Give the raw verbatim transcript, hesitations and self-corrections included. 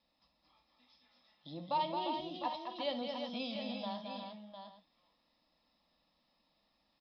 ебанись об стену сильно.